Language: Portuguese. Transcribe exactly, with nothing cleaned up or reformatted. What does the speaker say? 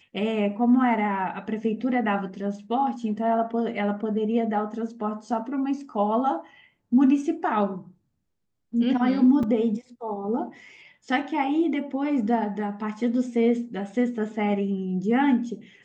É, como era a prefeitura dava o transporte, então ela, po- ela poderia dar o transporte só para uma escola municipal. Então aí eu Uhum. mudei de escola. Só que aí depois da, da a partir do sexto, da sexta série em diante,